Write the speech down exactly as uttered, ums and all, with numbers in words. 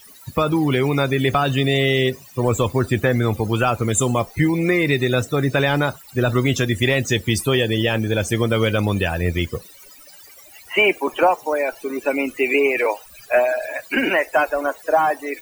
Padule, una delle pagine, come so, forse il termine è un po' usato, ma insomma più nere della storia italiana, della provincia di Firenze e Pistoia degli anni della seconda guerra mondiale, Enrico. Sì, purtroppo è assolutamente vero, eh, è stata una strage